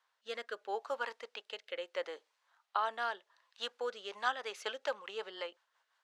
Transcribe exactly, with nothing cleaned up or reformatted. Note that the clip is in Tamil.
எனக்கு போக்குவரத்து டிக்கெட் கிடைத்தது. ஆனால் இப்போது என்னால் அதை செலுத்த முடியவில்லை.